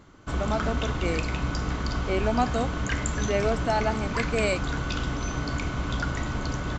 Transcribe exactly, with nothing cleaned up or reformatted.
Lo mató porque él lo mató. Luego está la gente que